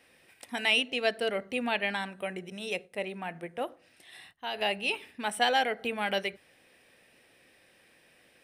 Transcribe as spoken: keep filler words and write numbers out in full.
Night ಇವತ್ತು ರೊಟ್ಟಿ ಮಾಡೋಣ ಅಂದ್ಕೊಂಡಿದ್ದೀನಿ, ಎಗ್ ಕರಿ ಮಾಡಿಬಿಟ್ಟು. ಹಾಗಾಗಿ ಮಸಾಲ ರೊಟ್ಟಿ ಮಾಡೋದಕ್ಕೆ